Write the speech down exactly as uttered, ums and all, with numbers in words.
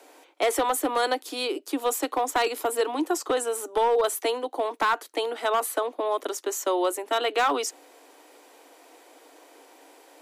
Essa é uma semana que, que você consegue fazer muitas coisas boas, tendo contato, tendo relação com outras pessoas. Então é legal isso.